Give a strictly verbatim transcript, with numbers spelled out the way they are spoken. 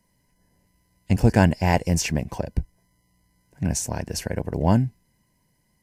and click on Add Instrument Clip. I'm going to slide this right over to one.